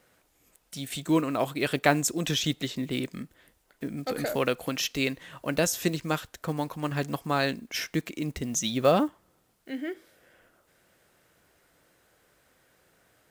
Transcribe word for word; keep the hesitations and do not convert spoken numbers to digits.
die Figuren und auch ihre ganz unterschiedlichen Leben im, okay. im Vordergrund stehen. Und das, finde ich, macht Come On, Come On halt nochmal ein Stück intensiver. Mhm.